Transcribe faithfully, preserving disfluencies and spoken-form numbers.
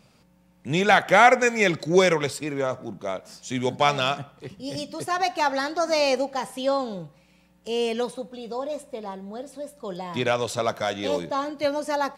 Ni la carne ni el cuero le sirve a Jurcar. Sirvió para nada. Y, y tú sabes que hablando de educación, eh, los suplidores del almuerzo escolar están tirándose a la calle hoy. Están tirándose a la